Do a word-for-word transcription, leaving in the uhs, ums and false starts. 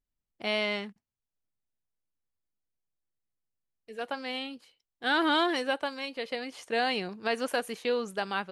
É, exatamente. Aham, exatamente. Achei muito estranho. Mas você assistiu os da Marvel